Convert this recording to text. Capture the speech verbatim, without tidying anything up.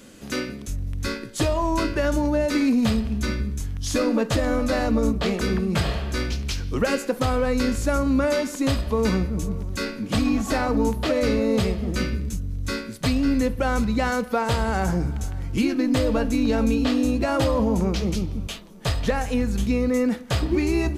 Told them already, so I tell them again. Rastafari is so merciful, he's our friend. He's been there from the Alpha, he'll be there by the Omega. Jah is beginning with